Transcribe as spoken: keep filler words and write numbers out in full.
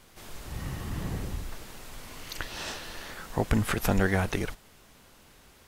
We're hoping for Thunder God to get a